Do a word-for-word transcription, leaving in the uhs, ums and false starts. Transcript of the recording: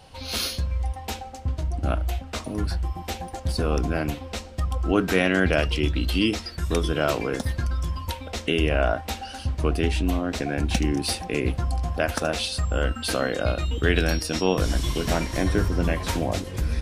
Uh, close. So then woodbanner.jpg, close it out with a uh, quotation mark, and then choose a backslash, uh, sorry, uh, greater than symbol, and then click on enter for the next one.